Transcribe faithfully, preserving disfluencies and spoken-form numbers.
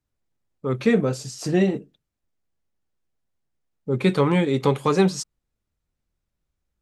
Ok, bah c'est stylé. Ok, tant mieux. Et ton troisième, c'est